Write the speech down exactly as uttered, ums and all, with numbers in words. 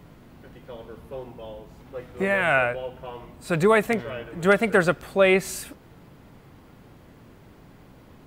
fifty caliber foam balls, like the yeah. Qualcomm. So do I think do I think there's a place